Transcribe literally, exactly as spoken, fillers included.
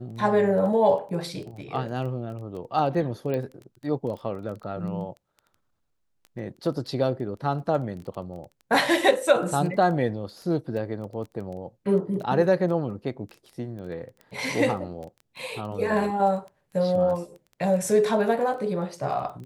食べるのもよしっていう。あ、なるほど、なるほど。あ、でもそれよくわかる。なんかあの、うんね、ちょっと違うけど、担々麺とかも、そうですね。担々麺のスープだけ残っても、うんうんうん、あれだけ飲むの結構きついので、ご飯を頼んだりします。いやー、でも、そういう食べたくなってきました。